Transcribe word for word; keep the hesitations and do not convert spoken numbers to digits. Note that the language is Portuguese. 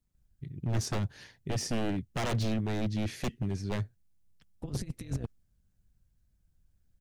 nessa, esse paradigma aí de fitness, né? Com certeza.